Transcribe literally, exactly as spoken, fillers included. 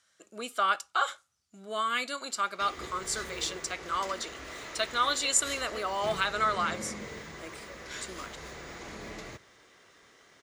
we thought, ah, why don't we talk about conservation technology? Technology is something that we all have in our lives, like too much.